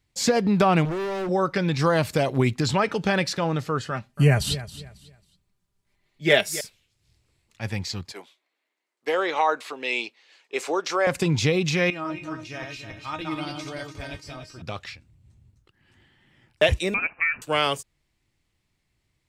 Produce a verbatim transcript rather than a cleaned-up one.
said and done, and we're all working the draft that week, does Michael Penix go in the first round? Yes. Yes. Yes. Yes. yes. I think so, too. Very hard for me. If we're drafting J J on projection, how do you not draft Penix on production? That in rounds.